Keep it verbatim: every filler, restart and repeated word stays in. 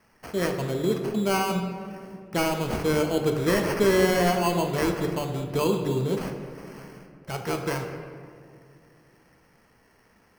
van de lucht vandaan. Kamers uh, op het westen, uh, allemaal een beetje van die dooddoeners. Dank u wel.